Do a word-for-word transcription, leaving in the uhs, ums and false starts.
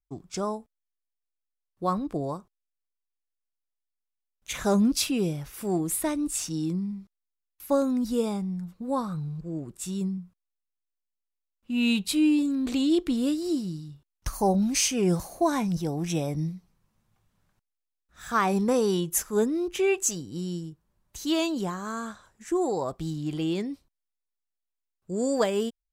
煮粥。王勃。城阙辅三秦，烽烟望五津。与君离别意，同是宦游人。海内存知己，天涯若比邻。无为